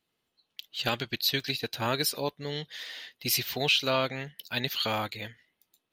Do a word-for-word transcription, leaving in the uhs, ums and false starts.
Ich habe bezüglich der Tagesordnung, die Sie vorschlagen, eine Frage.